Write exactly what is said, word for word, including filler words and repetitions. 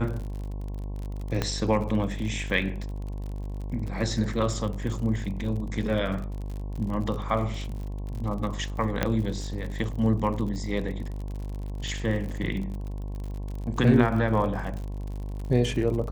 بس برضه مفيش فايدة. حاسس إن في أصلا في خمول في الجو كده. النهاردة الحر النهاردة مفيش حر قوي، بس في خمول برضه بزيادة كده. مش فاهم في ايه. ممكن حلو. نلعب لعبة ولا حاجة؟ ماشي، يلا.